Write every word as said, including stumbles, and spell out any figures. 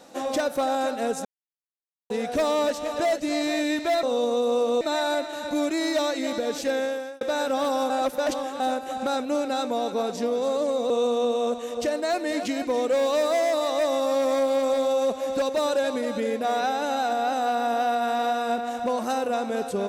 کفن از کاش بدی به من بوریایی بشه برافش. ممنونم آقا جون که نمیگی برو دوباره میبینم محرم تو